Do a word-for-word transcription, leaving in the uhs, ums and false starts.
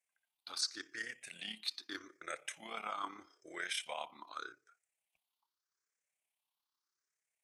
Das Gebiet liegt im Naturraum Hohe Schwabenalb.